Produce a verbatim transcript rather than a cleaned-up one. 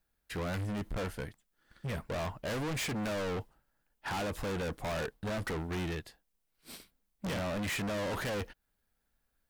She wants to be perfect. Yeah. Well, everyone should know how to play their part. They don't have to read it. You know, and you should know, okay,